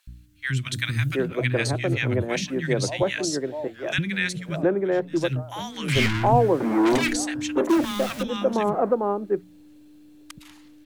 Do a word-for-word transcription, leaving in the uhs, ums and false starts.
Here's what's going to happen. I'm going to ask you if you have a question. You're going to say yes. Then I'm going to ask you what the question is. And all of you, all of you, with the exception of the mom, of the moms, if